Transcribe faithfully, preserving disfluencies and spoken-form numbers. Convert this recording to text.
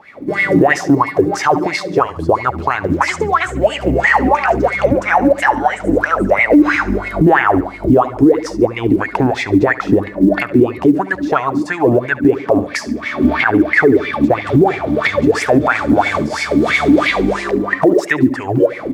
What's on the planet? Wow, young Brits in need of a cash injection are being given the chance to own the big box. How cool, like wow, just so wow. Hold still, too.